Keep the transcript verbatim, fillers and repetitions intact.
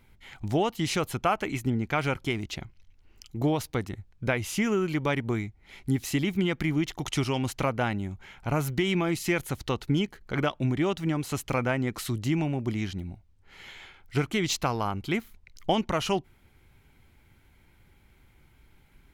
Вот еще цитата из дневника Жаркевича. «Господи, дай силы для борьбы, не всели в меня привычку к чужому страданию, разбей мое сердце в тот миг, когда умрет в нем сострадание к судимому ближнему». Жаркевич талантлив, он прошел